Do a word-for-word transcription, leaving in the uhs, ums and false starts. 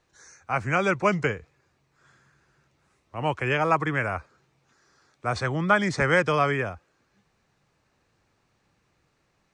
Al final del puente. Vamos, que llega en la primera. La segunda ni se ve todavía.